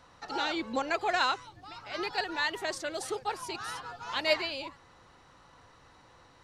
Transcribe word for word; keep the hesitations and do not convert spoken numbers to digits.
మొన్న కూడా ఎన్నికల మేనిఫెస్టోలో సూపర్ సిక్స్ అనేది